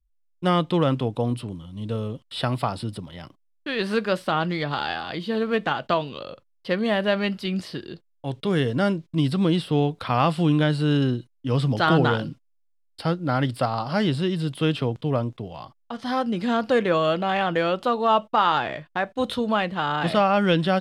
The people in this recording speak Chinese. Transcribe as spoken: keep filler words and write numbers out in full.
那杜兰朵公主呢？你的想法是怎么样？就也是个傻女孩啊，一下就被打动了，前面还在那边矜持。哦，对，那你这么一说，卡拉夫应该是有什么过人？他哪里渣、啊？他也是一直追求杜兰朵啊。啊，他你看他对柳儿那样，柳儿照顾他爸，哎，还不出卖他。不是啊，人家